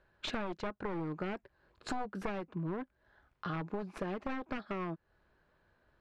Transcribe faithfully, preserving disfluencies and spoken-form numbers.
शाळेच्या प्रयोगात चूक जायत म्हूण आबूज जायत रावतां हांव.